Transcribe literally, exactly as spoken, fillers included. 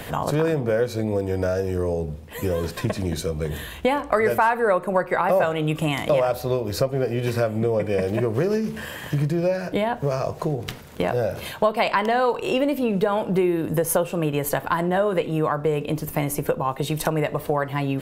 all it's the really time. embarrassing when your nine-year-old, you know, is teaching you something. Yeah, or your five-year-old can work your iPhone oh, and you can't. Oh, yeah. absolutely. Something that you just have no idea. And you go, really? You could do that? Yeah. Wow, cool. Yep. Yeah. Well, okay, I know even if you don't do the social media stuff, I know that you are big into the fantasy football because you've told me that before and how you